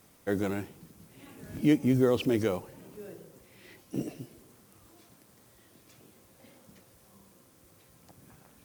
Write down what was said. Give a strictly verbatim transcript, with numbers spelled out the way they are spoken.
They're going to, you, you girls may go. Good.